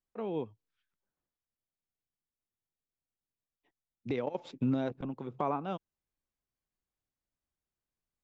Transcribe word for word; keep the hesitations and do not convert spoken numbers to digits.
Pro The Office, não, essa eu nunca ouvi falar, não.